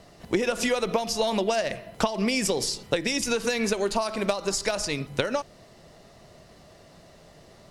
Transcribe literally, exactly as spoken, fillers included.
We hit a few other bumps along the way called measles. Like, these are the things that we're talking about discussing. They're not